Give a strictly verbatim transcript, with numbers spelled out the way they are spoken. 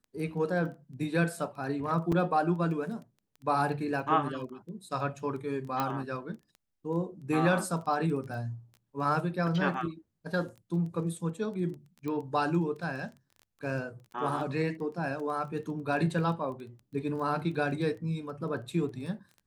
एक होता है डिजर्ट सफारी, वहाँ पूरा बालू बालू है ना, बाहर के इलाकों हाँ में हाँ जाओगे हाँ तो शहर छोड़ के बाहर में हाँ जाओगे तो हाँ डेजर्ट हाँ। सफारी होता है। वहाँ पे क्या होता अच्छा है हाँ कि अच्छा, तुम कभी सोचे हो कि जो बालू होता है, क- हाँ वहाँ हाँ रेत होता है, वहाँ पे तुम गाड़ी चला पाओगे? लेकिन वहाँ की गाड़ियाँ इतनी मतलब अच्छी होती हैं